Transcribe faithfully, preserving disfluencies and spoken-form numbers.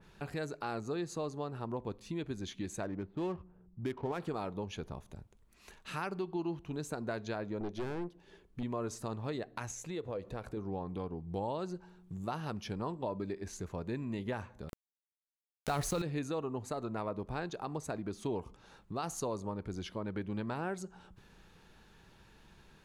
برخی از اعضای سازمان همراه با تیم پزشکی صلیب سرخ به کمک مردم شتافتند. هر دو گروه تونستند در جریان جنگ بیمارستان‌های اصلی پایتخت رواندا رو باز و همچنان قابل استفاده نگه دارند. در سال هزار و نهصد و نود و پنج اما صلیب سرخ و سازمان پزشکان بدون مرز